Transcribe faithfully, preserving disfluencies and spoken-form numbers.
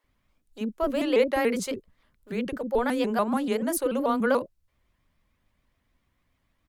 இப்பவே லேட் ஆயிடுச்சு. வீட்டுக்கு போனா எங்க அம்மா என்ன சொல்லுவாங்களோ?